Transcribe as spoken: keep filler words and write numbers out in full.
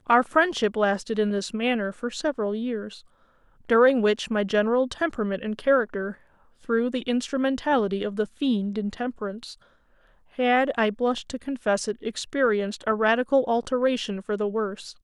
Our friendship lasted in this manner for several years, during which my general temperament and character, through the instrumentality of the fiend intemperance, had, I blush to confess it, experienced a radical alteration for the worse.